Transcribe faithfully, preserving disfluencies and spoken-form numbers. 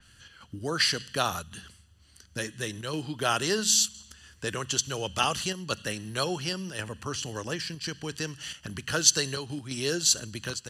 worship God. They, they know who God is. They don't just know about him, but they know him. They have a personal relationship with him. And because they know who he is, and because they